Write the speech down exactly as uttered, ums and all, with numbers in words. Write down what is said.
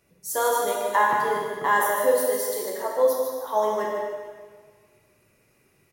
Selznick acted as a hostess to the couple's Hollywood